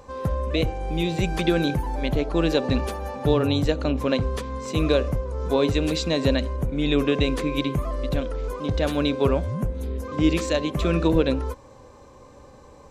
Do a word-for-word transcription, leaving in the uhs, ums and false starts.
बे music भिडिअनि मेथाइखौ रोजाबदों बर'नि जाखांफुनाय सिंगार बयजोंबो सिनायजानाय मिलौदो देंखोगिरि बिथां नितामणि बर'। लिरिक्स आरो ट्युनखौ होदों